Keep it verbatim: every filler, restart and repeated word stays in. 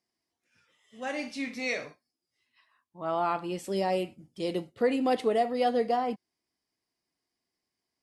What did you do? Well, obviously I did pretty much what every other guy